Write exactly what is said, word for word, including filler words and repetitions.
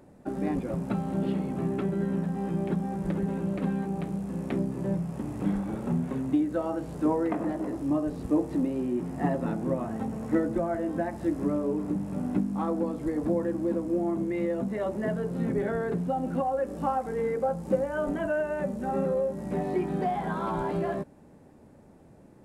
Banjo. These are the stories that his mother spoke to me as I brought her garden back to grow. I was rewarded with a warm meal, tales never to be heard. Some call it poverty, but they'll never know. She said I got